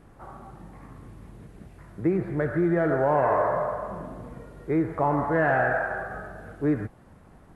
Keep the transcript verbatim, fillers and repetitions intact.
This material world is compared with